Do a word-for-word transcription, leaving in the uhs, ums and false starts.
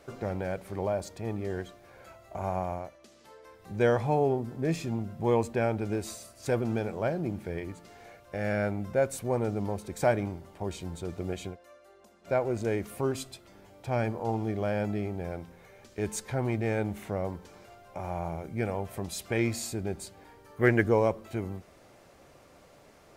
Worked on that for the last ten years. Uh, their whole mission boils down to this seven-minute landing phase, and that's one of the most exciting portions of the mission. That was a first-time only landing, and it's coming in from, uh, you know, from space, and it's going to go up to